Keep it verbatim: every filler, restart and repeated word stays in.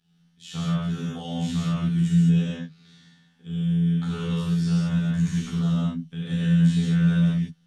şartı onların gücünde, e, kralı bizlerden küçük kılan, e, şeylerden